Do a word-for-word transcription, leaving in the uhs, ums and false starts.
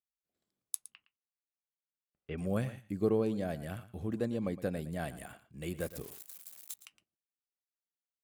Ĩmwe igũrũ wa inyanya ũhũrithanie maita na inyanya nĩ ithatũ.